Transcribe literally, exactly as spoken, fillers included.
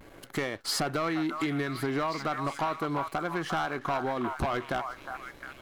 که صدای این انفجار در نقاط مختلف شهر کابل پایتخت